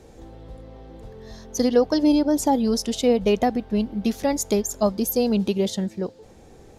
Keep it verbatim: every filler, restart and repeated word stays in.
So the local variables are used to share data between different steps of the same integration flow.